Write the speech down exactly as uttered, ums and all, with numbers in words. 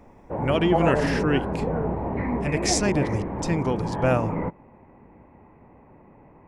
Not even a shriek, and excitedly tingled his bell.